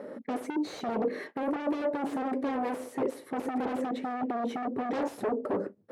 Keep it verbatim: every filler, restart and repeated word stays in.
faz sentido. Mas eu estava pensando que talvez fosse interessante a gente no Pão de Açúcar.